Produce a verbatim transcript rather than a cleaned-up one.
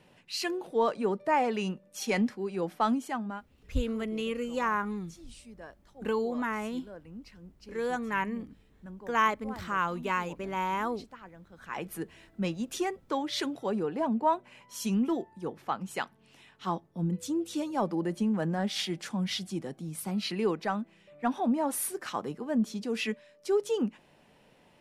生活有带领，前途有方向吗？พิมพ์วันนี้หรือยังรู้ไหมเรื่องนั้นกลายเป็นข่าวใหญ่ไปแล้ว大人和孩子每一天都生活有亮光，行路有方向。好，我们今天要读的经文呢是创世纪的第三十六章，然后我们要思考的一个问题就是，究竟